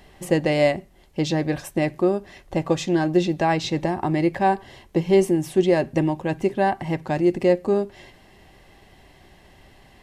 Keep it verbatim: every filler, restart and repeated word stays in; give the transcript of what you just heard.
Sedeye hêja birxistnê ku têkoşîna dijî Daişê de Amerîka bi Hêzên Sûriya Demokratîk re hevkariyê dike ku